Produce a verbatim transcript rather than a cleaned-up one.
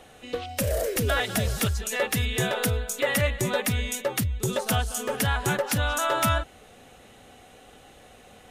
नहीं सोचने दिया के गोरी तू ससुरा